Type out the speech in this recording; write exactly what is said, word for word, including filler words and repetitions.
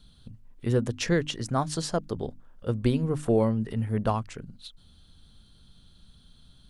is that the Church is not susceptible of being reformed in her doctrines.